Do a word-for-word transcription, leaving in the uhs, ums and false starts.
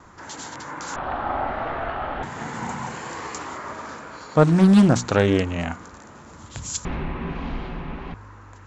Подними настроение.